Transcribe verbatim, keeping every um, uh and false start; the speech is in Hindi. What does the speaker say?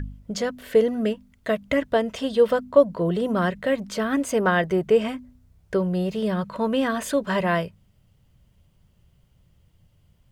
जब फिल्म में कट्टरपंथी युवक को गोली मारकर जान से मार देते हैं तो मेरी आँखों में आँसू भर आए।